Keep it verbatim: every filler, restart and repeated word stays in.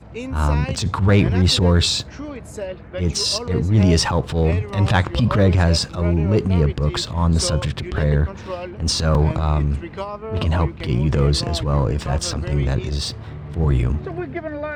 Um, it's a great resource. It's it really is helpful. In fact, Pete Greig has a litany of books on the subject of prayer, and so um, we can help get you those as well if that's something that is for you.